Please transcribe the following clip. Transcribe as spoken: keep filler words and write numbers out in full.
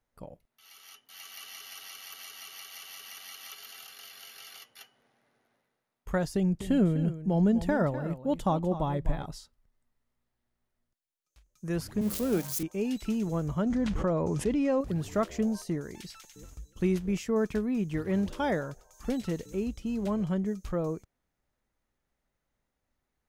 Cool. Pressing tune, tune momentarily, momentarily will toggle, will toggle bypass. This concludes the A T one hundred Pro Video Instructions series. Please be sure to read your entire printed A T one hundred Pro